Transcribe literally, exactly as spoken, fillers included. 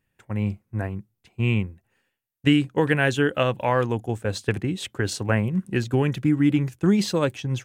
twenty nineteen. The organizer of our local festivities, Chris Lane, is going to be reading three selections